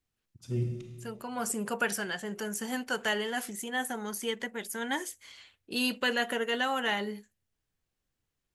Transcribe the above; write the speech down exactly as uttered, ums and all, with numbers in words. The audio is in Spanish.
Sí. Son como cinco personas, entonces en total en la oficina somos siete personas y pues la carga laboral.